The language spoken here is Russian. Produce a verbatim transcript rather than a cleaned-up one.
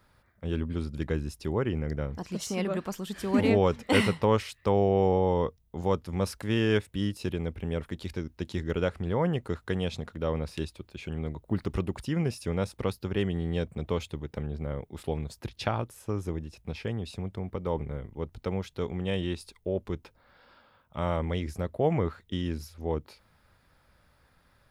Я люблю задвигать здесь теории иногда. Отлично, Спасибо. Я люблю послушать теории. Вот, это то, что вот в Москве, в Питере, например, в каких-то таких городах-миллионниках, конечно, когда у нас есть вот еще немного культа продуктивности, у нас просто времени нет на то, чтобы там, не знаю, условно встречаться, заводить отношения и всему тому подобное. Вот потому что у меня есть опыт а, моих знакомых из вот